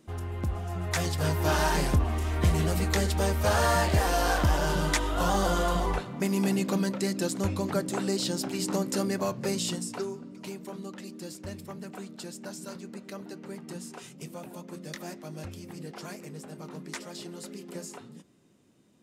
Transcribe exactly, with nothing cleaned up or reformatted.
Quench my fire, and you love you quench my fire. Oh, many, many commentators, no congratulations. Please don't tell me about patience. Came from no glitters, learned from the preachers. That's how you become the greatest. If I fuck with the vibe, I'ma give it a try, and it's never gonna be trashing no speakers.